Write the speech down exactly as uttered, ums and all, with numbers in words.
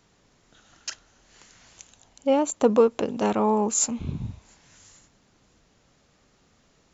я с тобой поздоровался